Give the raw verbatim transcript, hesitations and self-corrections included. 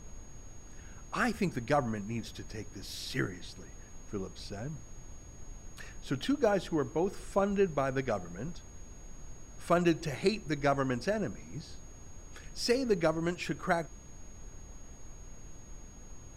I think the government needs to take this seriously, Phillips said. So two guys who are both funded by the government, funded to hate the government's enemies, say the government should crack